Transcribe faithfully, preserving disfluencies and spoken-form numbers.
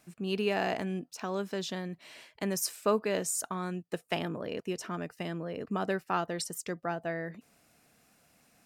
media and television and this focus on the family, the atomic family, mother, father, sister, brother.